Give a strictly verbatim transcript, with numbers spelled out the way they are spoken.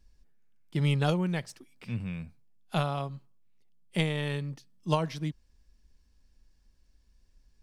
Give me another one next week. Mm-hmm. Um, and largely